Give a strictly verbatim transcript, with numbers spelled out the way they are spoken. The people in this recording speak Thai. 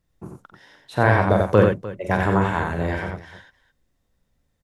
ใช่ครับแบบเปิดในการทำอาหารเลยครับ